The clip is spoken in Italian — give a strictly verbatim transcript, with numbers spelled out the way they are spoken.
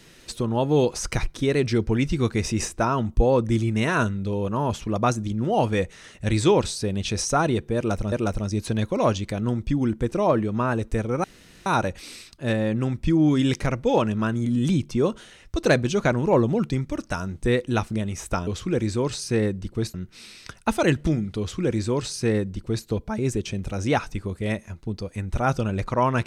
Questo nuovo scacchiere geopolitico che si sta un po' delineando, no? Sulla base di nuove risorse necessarie per la, per la transizione ecologica, non più il petrolio ma le terre rare, eh, non più il carbone ma il litio, potrebbe giocare un ruolo molto importante l'Afghanistan. Sulle risorse di questo, a fare il punto sulle risorse di questo paese centrasiatico che è appunto entrato nelle cronache